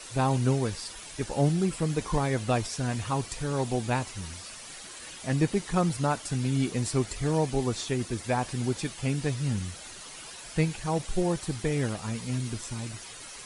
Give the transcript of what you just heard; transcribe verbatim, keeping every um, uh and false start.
Thou knowest, if only from the cry of thy Son, how terrible that is. And if it comes not to me in so terrible a shape as that in which it came to him, think how poor to bear I am beside